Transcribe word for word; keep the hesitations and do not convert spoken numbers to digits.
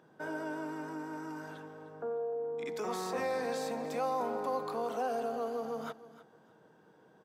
Y todo se sintió un poco raro.